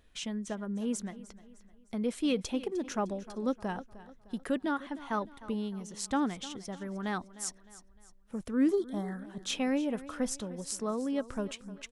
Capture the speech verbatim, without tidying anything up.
of amazement, and if he had taken the trouble to look up, he could not have helped being as astonished as everyone else. For through the air a chariot of crystal was slowly approaching